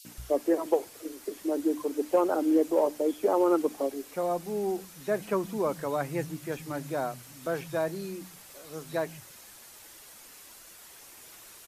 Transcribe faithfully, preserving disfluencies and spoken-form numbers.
و پیام با پشمرگی کردستان امنیت و آسایشی امانه بپارێت. کەوابوو دەرکەوتووە کەوا هێزی پێشمەرگە بەشداری ڕزگار